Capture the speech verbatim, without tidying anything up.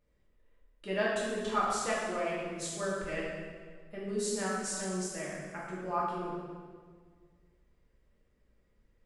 Get up to the top stepway in the square pit and loosen out the stones there after blocking